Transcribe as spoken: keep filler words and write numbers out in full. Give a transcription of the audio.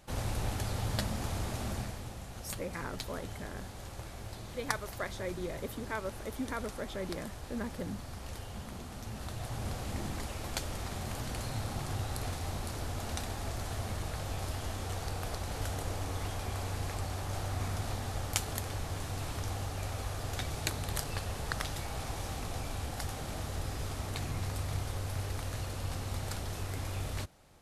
So they have like uh, they have a fresh idea. If you have a if you have a fresh idea, then that can.